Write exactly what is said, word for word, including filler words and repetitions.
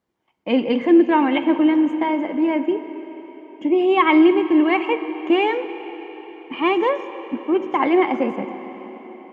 ال الخدمة العملا اللي إحنا كلنا بنستهزأ بيها دي، شوفي هي علّمت الواحد كام حاجة المفروض يتعلمها أساسًا.